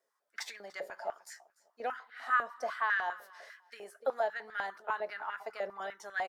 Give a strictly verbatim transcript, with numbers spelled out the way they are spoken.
extremely difficult. You don't have to have these eleven month on again, off again, wanting to like